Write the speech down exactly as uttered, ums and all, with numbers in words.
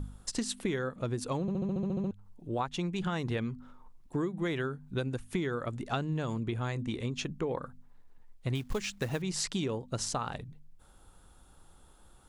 His fear of his own watching behind him grew greater than the fear of the unknown behind the ancient door, and he pushed the heavy skeel aside.